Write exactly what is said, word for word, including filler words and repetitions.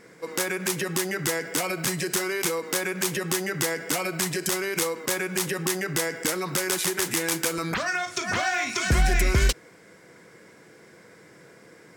Better D J bring it back, tell the D J turn it up. Better D J bring it back, tell the D J turn it up. Better D J bring it back, tell them play that shit again. Tell them turn up the bass, the bass.